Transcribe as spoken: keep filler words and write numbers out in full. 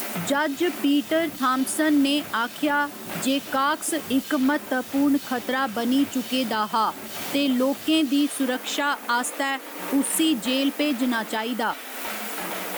जज Peter Thompson ने आखेआ जे काक्स इक महत्वपूर्ण खतरा बनी चुके दा हा ते लोकें दी सुरक्षा आस्तै उसी जेल भेजना चाहिदा।